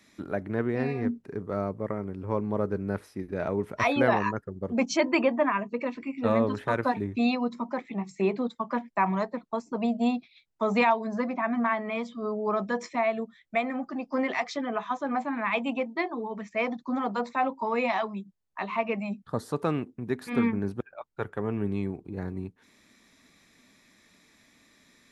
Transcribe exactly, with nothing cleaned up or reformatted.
الأجنبي يعني هي امم بتبقى عبارة عن اللي هو المرض النفسي ده، أو في أفلام ايوه، عامة برضه. بتشد جدا على فكره. فكره ان انت اه مش عارف تفكر ليه. فيه وتفكر في نفسيته وتفكر في التعاملات الخاصه بيه دي فظيعه، وازاي بيتعامل مع الناس و- وردات فعله. مع ان ممكن يكون الاكشن اللي حصل مثلا عادي جدا، وهو بس هي بتكون ردات فعله قويه قوي على الحاجه دي. خاصة ديكستر امم بالنسبة لي أكتر كمان من يو يعني.